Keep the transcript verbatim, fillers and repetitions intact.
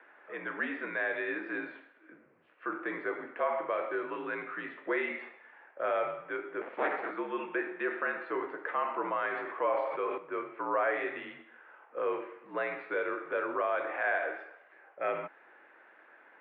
And the reason that is, is for things that we've talked about, the little increased weight, uh, the, the flex is a little bit different, so it's a compromise across the, the variety of lengths that a, that a rod has. Um,